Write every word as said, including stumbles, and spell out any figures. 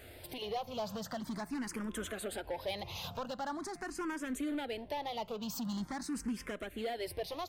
y las descalificaciones que en muchos casos acogen, porque para muchas personas han sido una ventana en la que visibilizar sus discapacidades, personas